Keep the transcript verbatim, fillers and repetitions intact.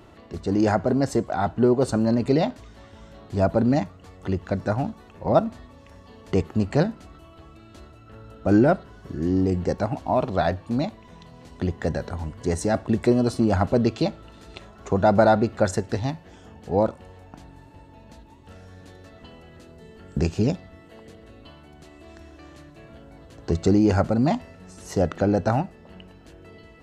तो चलिए यहाँ पर मैं सिर्फ आप लोगों को समझाने के लिए यहाँ पर मैं क्लिक करता हूँ और टेक्निकल पल्लव लिख देता हूँ और राइट में क्लिक कर देता हूँ। जैसे आप क्लिक करेंगे दोस्तों यहाँ पर देखिए छोटा बड़ा भी कर सकते हैं और देखिए। तो चलिए यहाँ पर मैं सेट कर लेता हूँ।